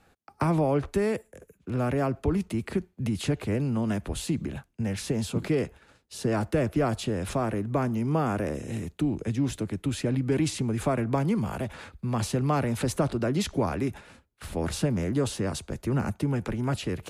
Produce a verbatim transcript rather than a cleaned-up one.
A volte la Realpolitik dice che non è possibile, nel senso che se a te piace fare il bagno in mare, e tu, è giusto che tu sia liberissimo di fare il bagno in mare, ma se il mare è infestato dagli squali, forse è meglio se aspetti un attimo e prima cerchi